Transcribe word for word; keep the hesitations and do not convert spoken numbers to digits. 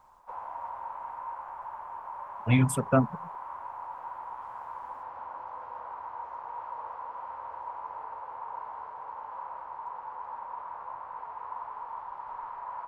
नहीं हो सकता।